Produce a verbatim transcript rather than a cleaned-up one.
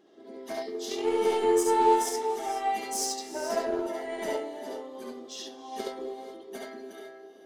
Jesus Christ, her little child.